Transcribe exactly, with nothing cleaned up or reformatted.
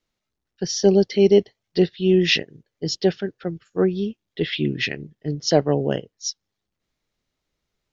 Facilitated diffusion is different from free diffusion in several ways.